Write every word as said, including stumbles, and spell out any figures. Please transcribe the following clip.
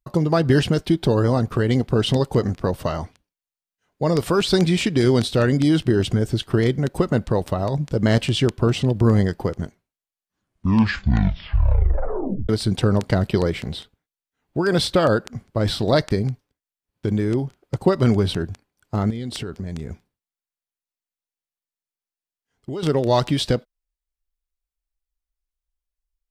Welcome to my Beersmith tutorial on creating a personal equipment profile. One of the first things you should do when starting to use Beersmith is create an equipment profile that matches your personal brewing equipment. Beersmith. Its internal calculations. We're going to start by selecting the new Equipment Wizard on the Insert menu. The wizard will walk you step